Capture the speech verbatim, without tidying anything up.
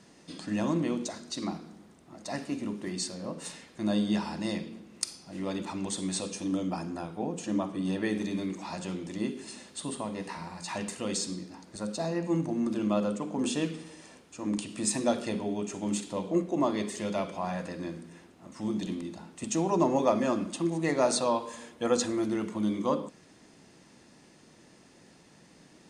분량은 매우 작지만 짧게 기록되어 있어요. 그러나 이 안에 요한이 밤모섬에서 주님을 만나고 주님 앞에 예배드리는 과정들이 소소하게 다 잘 들어 있습니다. 그래서 짧은 본문들마다 조금씩 좀 깊이 생각해보고 조금씩 더 꼼꼼하게 들여다봐야 되는 부분들입니다. 뒤쪽으로 넘어가면 천국에 가서 여러 장면들을 보는 것,